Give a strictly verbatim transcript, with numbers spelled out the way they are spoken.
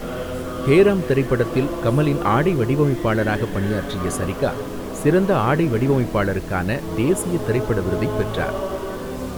ஹேராம் திரைப்படத்தில் கமலின் ஆடை வடிவமைப்பாளராக பணியாற்றிய சரிகா, சிறந்த ஆடை வடிவமைப்பாளருக்கான தேசிய திரைப்பட விருதைப் பெற்றார்.